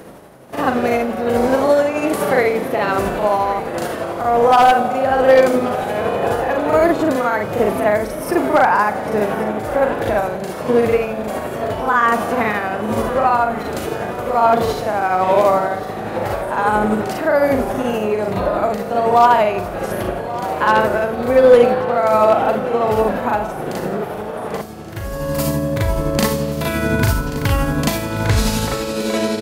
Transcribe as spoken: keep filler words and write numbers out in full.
I mean, the Middle East, for example, or a lot of the other emerging markets are super active in crypto, including Latin, Russia, or um, Turkey, of, of the like, um, and really grow a global presence.